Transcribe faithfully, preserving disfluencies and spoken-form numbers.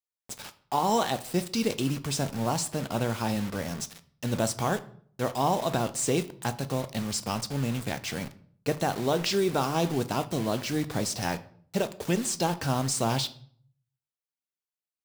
all at fifty to eighty percent less than other high-end brands. And the best part? They're all about safe, ethical, and responsible manufacturing. Get that luxury vibe without the luxury price tag. Hit up quince dot com slash